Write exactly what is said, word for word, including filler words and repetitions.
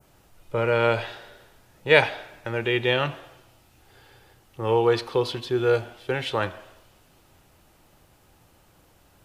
But uh, yeah, another day down. A little ways closer to the finish line.